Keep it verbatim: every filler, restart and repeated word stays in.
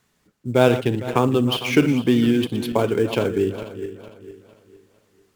Vatican: Condoms shouldn't be used in spite of H I V.